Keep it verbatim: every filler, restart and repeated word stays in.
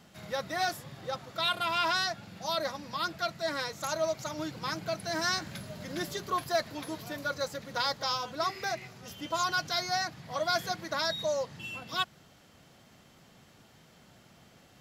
यह देश यह पुकार रहा है और हम मांग करते हैं, सारे लोग सामूहिक मांग करते हैं कि निश्चित रूप से कुलदीप सेंगर जैसे विधायक का अविलंब इस्तीफा होना चाहिए और वैसे विधायक को